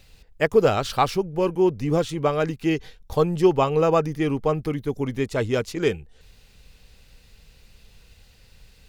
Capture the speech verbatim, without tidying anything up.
একদা শাসকবর্গ দ্বিভাষী বাঙালিকে খঞ্জ বাংলাবাদীতে রূপান্তরিত করিতে চাহিয়াছিলেন